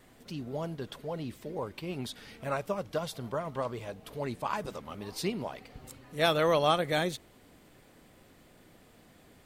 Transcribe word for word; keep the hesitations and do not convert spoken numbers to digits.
fifty-one to twenty-four Kings, and I thought Dustin Brown probably had twenty-five of them. I mean, it seemed like. Yeah, there were a lot of guys